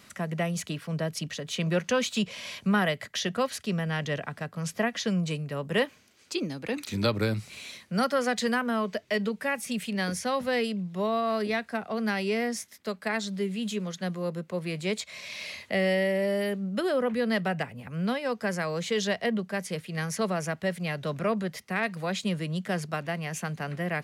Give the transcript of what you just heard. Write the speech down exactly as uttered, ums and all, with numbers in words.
Gdańskiej Fundacji Przedsiębiorczości. Marek Krzykowski, menadżer A K Construction. Dzień dobry. Dzień dobry. Dzień dobry. No to zaczynamy od edukacji finansowej, bo jaka ona jest, to każdy widzi, można byłoby powiedzieć. Były robione badania. No i okazało się, że edukacja finansowa zapewnia dobrobyt. Tak właśnie wynika z badania Santandera